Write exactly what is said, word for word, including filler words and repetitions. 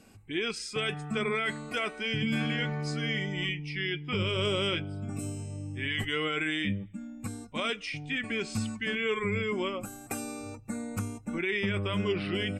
писать трактаты, лекции читать и говорить почти без перерыва, при этом жить